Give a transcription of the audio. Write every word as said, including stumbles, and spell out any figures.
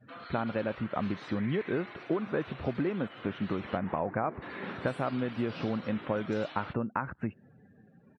Plan relativ ambitioniert ist und welche Probleme es zwischendurch beim Bau gab, das haben wir dir schon in Folge achtundachtzig